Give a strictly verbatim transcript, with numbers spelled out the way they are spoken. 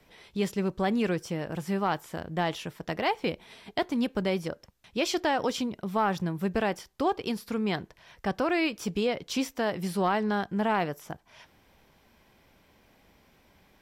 Если вы планируете развиваться дальше в фотографии, это не подойдет. Я считаю очень важным выбирать тот инструмент, который тебе чисто визуально нравится.